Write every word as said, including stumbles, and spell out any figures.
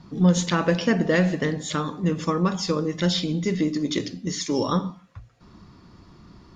Ma nstabet l-ebda evidenza li informazzjoni ta' xi individwi ġiet misruqa.